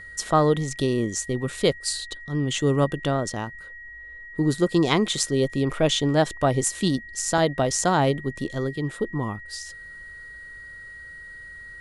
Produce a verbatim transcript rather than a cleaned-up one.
followed his gaze. They were fixed on Monsieur Robert Darzac, who was looking anxiously at the impression left by his feet side by side with the elegant footmarks.